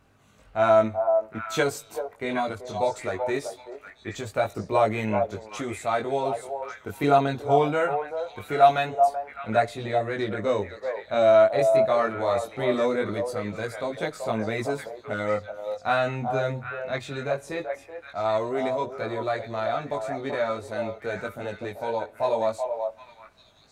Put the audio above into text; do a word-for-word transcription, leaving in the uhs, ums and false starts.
Um, it just came out of the box like this. You just have to plug in the two sidewalls, the filament holder, the filament, and actually are ready to go. Uh, S D card was preloaded with some test objects, some vases, uh, and um, actually that's it. I uh, really hope that you like my unboxing videos, and uh, definitely follow, follow us